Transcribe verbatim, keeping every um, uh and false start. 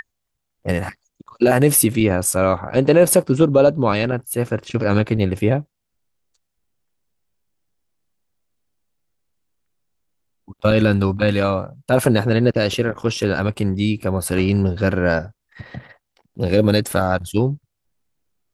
يعني الحاجات دي كلها نفسي فيها الصراحة. انت نفسك تزور بلد معينة، تسافر تشوف الاماكن اللي فيها؟ تايلاند وبالي. اه تعرف ان احنا لنا تأشيرة نخش الاماكن دي كمصريين من غير من غير ما ندفع رسوم.